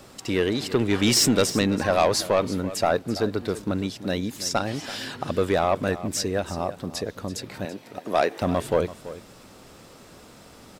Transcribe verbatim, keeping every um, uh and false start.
die Richtung. Wir wissen, dass wir in herausfordernden Zeiten sind, da dürfen wir nicht naiv sein, aber wir arbeiten sehr hart und sehr konsequent weiter am Erfolg.